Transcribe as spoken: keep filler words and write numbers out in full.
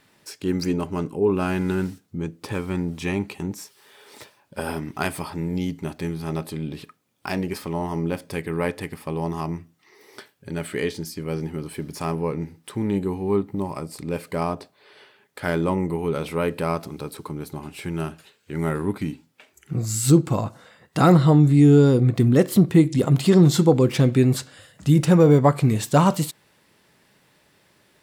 Jetzt geben wir nochmal einen O-Line mit Tevin Jenkins. Ähm, einfach ein Need, nachdem sie natürlich einiges verloren haben, Left Tackle, Right Tackle verloren haben. In der Free Agency, weil sie nicht mehr so viel bezahlen wollten. Tooney geholt noch als Left Guard. Kyle Long geholt als Right Guard. Und dazu kommt jetzt noch ein schöner, junger Rookie. Super. Dann haben wir mit dem letzten Pick die amtierenden Super Bowl Champions, die Tampa Bay Buccaneers. Da hat sich